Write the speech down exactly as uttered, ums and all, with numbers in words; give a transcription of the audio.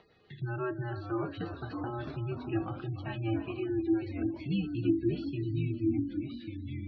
Международное сообщество стало свидетелем окончания периода десяти и репрессий в Ливии.